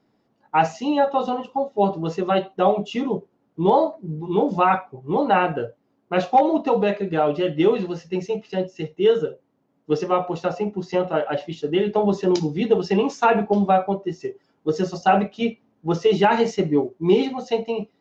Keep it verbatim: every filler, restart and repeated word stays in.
Assim é a tua zona de conforto. Você vai dar um tiro no, no vácuo, no nada. Mas como o teu background é Deus e você tem cem por cento de certeza, você vai apostar cem por cento as fichas dele, então você não duvida, você nem sabe como vai acontecer. Você só sabe que você já recebeu, mesmo sem ter,